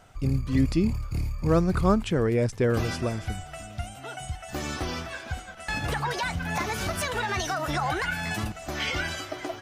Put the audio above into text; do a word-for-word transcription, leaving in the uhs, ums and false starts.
In beauty, or on the contrary? Asked Aramis, laughing.